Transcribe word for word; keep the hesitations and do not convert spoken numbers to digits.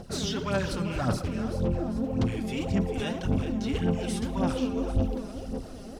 сжимаются насмерть. Мы видим это в отдельных ваших.